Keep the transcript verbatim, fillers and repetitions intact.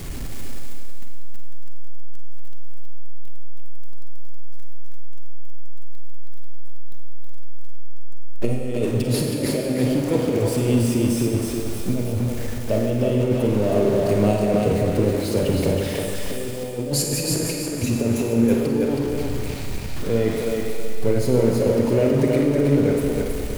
Eh, yo soy de Ciudad de México, pero sí, sí, sí, sí. Bueno, también hay un como a Guatemala, por ejemplo, en Costa Rica. Eh, no sé si es visitante de tu eh, por eso, particularmente, ¿qué lugar me refiero?